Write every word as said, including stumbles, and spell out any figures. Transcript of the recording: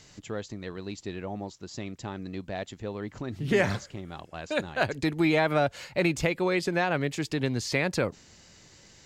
Interesting, they released it at almost the same time the new batch of Hillary Clinton yeah. emails came out last night. Did we have uh, any takeaways in that? I'm interested in the Santa